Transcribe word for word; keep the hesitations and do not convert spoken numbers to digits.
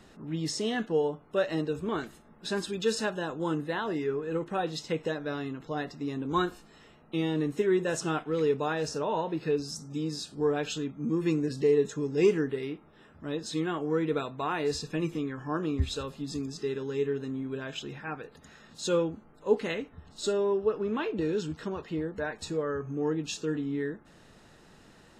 resample, but end of month. Since we just have that one value, it'll probably just take that value and apply it to the end of month. And in theory, that's not really a bias at all, because these were actually moving this data to a later date, right? So you're not worried about bias. If anything, you're harming yourself using this data later than you would actually have it. So, okay. So what we might do is we come up here back to our mortgage thirty year.